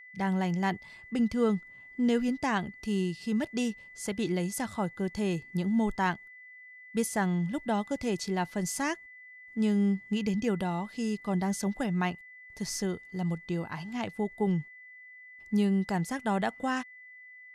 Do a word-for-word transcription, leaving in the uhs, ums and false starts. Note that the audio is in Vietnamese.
đang lành lặn, bình thường. Nếu hiến tạng thì khi mất đi sẽ bị lấy ra khỏi cơ thể những mô tạng. Biết rằng lúc đó cơ thể chỉ là phần xác, nhưng nghĩ đến điều đó khi còn đang sống khỏe mạnh thực sự là một điều ái ngại vô cùng. Nhưng cảm giác đó đã qua.